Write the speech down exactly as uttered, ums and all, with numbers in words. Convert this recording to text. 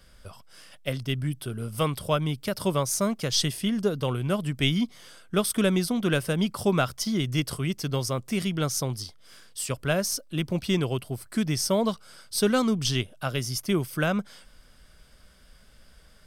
Elle débute le vingt-trois mai quatre-vingt-cinq à Sheffield, dans le nord du pays, lorsque la maison de la famille Cromarty est détruite dans un terrible incendie. Sur place, les pompiers ne retrouvent que des cendres. Seul un objet a résisté aux flammes,